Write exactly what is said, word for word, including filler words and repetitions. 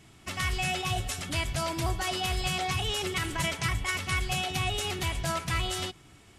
मैं तो मोबाइल ले लाई नंबर टाटा का ले आई मैं तो कहीं